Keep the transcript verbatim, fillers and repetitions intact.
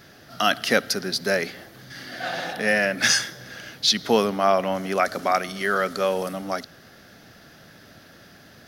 aunt kept to this day. And she pulled them out on me like about a year ago, and I'm like,